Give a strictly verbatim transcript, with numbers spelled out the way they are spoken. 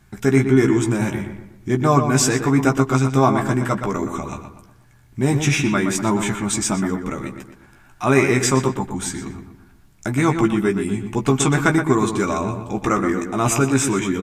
na kterých byly různé hry. Jednoho dne se Ekovi tato kazetová mechanika porouchala. Nejen Češi mají snahu všechno si sami opravit, ale i Ek se o to pokusil. A k jeho podivení, po tom, co mechaniku rozdělal, opravil a následně složil,